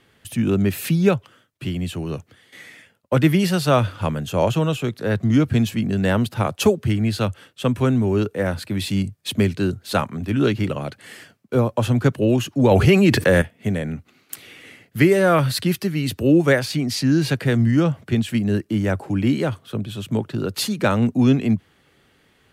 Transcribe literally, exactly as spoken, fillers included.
styret med fire penishoveder. Og det viser sig, har man så også undersøgt, at myrepindsvinet nærmest har to peniser, som på en måde er, skal vi sige, smeltet sammen. Det lyder ikke helt ret. Og som kan bruges uafhængigt af hinanden. Ved at skiftevis bruge hver sin side, så kan myrepindsvinet ejakulere, som det så smukt hedder, ti gange uden en